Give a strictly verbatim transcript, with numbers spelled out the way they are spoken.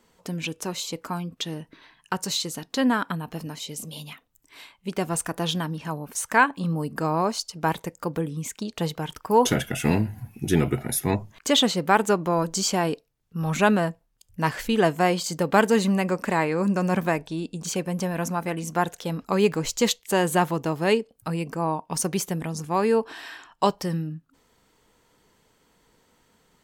tym, że coś się kończy, a coś się zaczyna, a na pewno się zmienia. Witam Was Katarzyna Michałowska i mój gość Bartek Kobyliński. Cześć Bartku. Cześć Kasiu. Dzień dobry Państwu. Cieszę się bardzo, bo dzisiaj możemy na chwilę wejść do bardzo zimnego kraju, do Norwegii i dzisiaj będziemy rozmawiali z Bartkiem o jego ścieżce zawodowej, o jego osobistym rozwoju, o tym,